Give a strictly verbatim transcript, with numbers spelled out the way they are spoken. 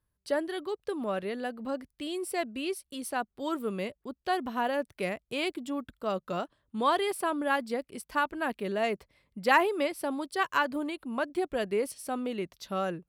चन्द्रगुप्त मौर्य लगभग तीन सए बीस ईसा पूर्व मे उत्तर भारतकेँ एकजुट कऽ कऽ मौर्य साम्राज्यक स्थापना कयलथि जाहिमे समूचा आधुनिक मध्य प्रदेश सम्मिलित छल।